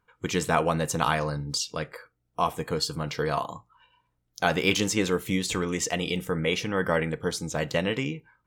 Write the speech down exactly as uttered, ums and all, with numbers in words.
which is that one that's an island, like, off the coast of Montreal. Uh, the agency has refused to release any information regarding the person's identity